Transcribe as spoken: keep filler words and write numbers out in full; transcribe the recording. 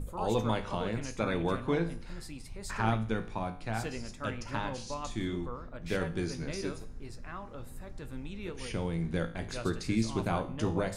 all of my clients that I work with have their podcasts attached to their business. It's showing their expertise without direct